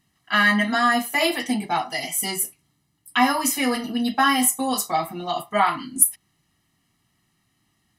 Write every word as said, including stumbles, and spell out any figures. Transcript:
And my favourite thing about this is I always feel when, when you buy a sports bra from a lot of brands,